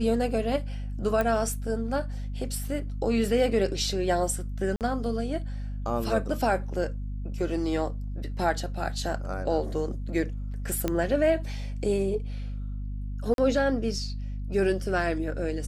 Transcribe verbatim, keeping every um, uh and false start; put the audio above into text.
yöne göre duvara astığında hepsi o yüzeye göre ışığı yansıttığından dolayı Anladım. farklı farklı görünüyor parça parça Aynen. olduğu kısımları ve e, homojen bir görüntü vermiyor, öyle